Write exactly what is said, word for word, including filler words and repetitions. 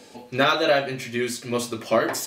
Now that I've introduced most of the parts,